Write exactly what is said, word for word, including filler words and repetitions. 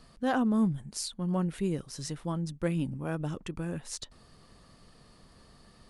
There are moments when one feels as if one's brain were about to burst.